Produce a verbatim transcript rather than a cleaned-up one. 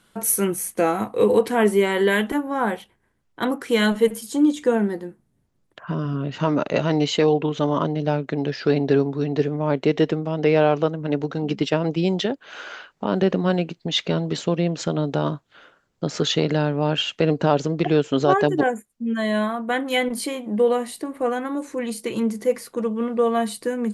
Watson's'ta o, o tarz yerlerde var. Ama kıyafet için hiç görmedim. Ha, hem, e, hani şey olduğu zaman anneler günde şu indirim bu indirim var diye dedim ben de yararlanayım. Hani bugün gideceğim deyince ben dedim hani gitmişken bir sorayım sana da nasıl şeyler var. Benim tarzım biliyorsun zaten Vardır bu. aslında ya. Ben yani şey dolaştım falan ama full işte Inditex grubunu dolaştığım